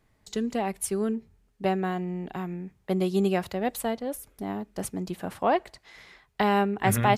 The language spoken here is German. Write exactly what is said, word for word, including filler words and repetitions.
bestimmte Aktion, wenn man, ähm, wenn derjenige auf der Website ist, ja, dass man die verfolgt. Ähm, als mhm.